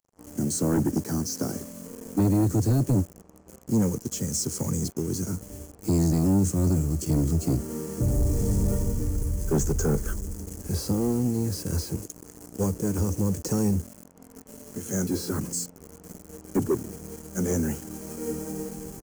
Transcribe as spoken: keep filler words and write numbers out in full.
I'm sorry, but you can't stay. Maybe we could help him. You know what the chance of finding his boys are. He is the only father who came looking. Who's the Turk? Hassan the assassin. Wiped out half my battalion. We found your sons, Edward and Henry.